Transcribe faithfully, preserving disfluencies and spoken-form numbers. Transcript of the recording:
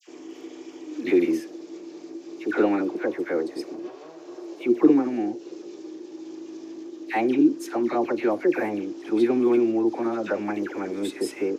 Ladies ఇక్కడ మనకు thirty five వచ్చేసింది. ఇప్పుడు మనము angle sum property of a triangle త్రిభుజంలోని మూడు కోణాల ధర్మాన్ని మనం యూజ్ చేస్తే